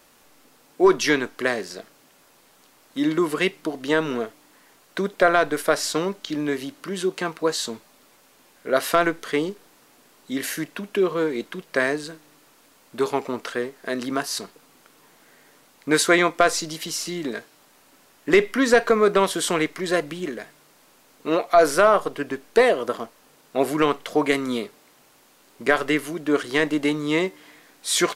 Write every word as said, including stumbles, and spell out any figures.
Ô Dieu ne plaise! Il l'ouvrit pour bien moins. Tout alla de façon qu'il ne vit plus aucun poisson. La faim le prit, il fut tout heureux et tout aise de rencontrer un limaçon. Ne soyons pas si difficiles. Les plus accommodants, ce sont les plus habiles. On hasarde de perdre en voulant trop gagner. Gardez-vous de rien dédaigner, surtout